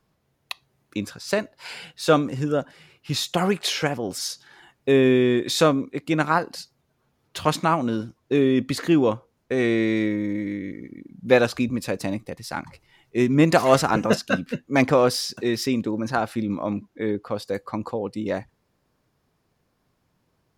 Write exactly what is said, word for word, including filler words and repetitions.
interessant, som hedder Historic Travels, øh, som generelt, trods navnet, øh, beskriver, øh, hvad der skete med Titanic, da det sank. Øh, men der er også andre skib. Man kan også øh, se en dokumentarfilm om øh, Costa Concordia,